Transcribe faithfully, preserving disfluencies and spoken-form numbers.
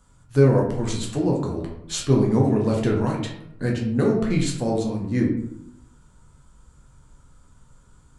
There are purses full of gold, spilling over left and right, and no piece falls on you.